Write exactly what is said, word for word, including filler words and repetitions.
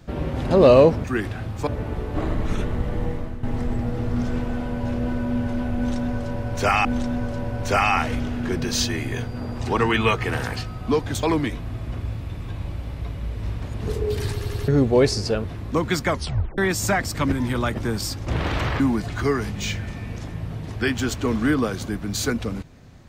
Hello. Street. Ty. Ty, good to see you. What are we looking at? Lucas, follow me. Who voices him? Lucas got serious sacks coming in here like this. Do with courage. They just don't realize they've been sent on it.